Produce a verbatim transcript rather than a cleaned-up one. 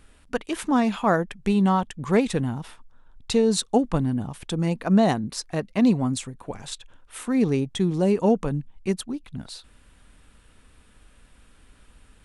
But if my heart be not great enough, 'tis open enough to make amends at anyone's request, freely to lay open its weakness.